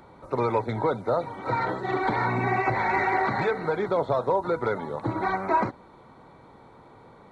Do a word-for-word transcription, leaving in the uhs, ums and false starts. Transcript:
De los cincuenta. Bienvenidos a Doble Premio.